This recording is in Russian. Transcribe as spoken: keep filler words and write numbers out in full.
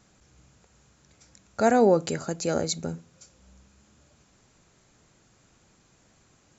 караоке хотелось бы